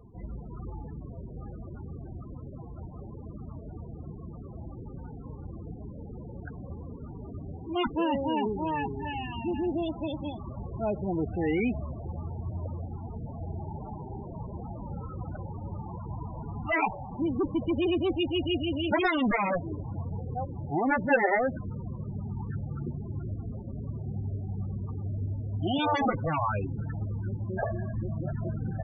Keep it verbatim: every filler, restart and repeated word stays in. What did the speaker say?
That's number three. Come on, guys. On the floor. And the prize.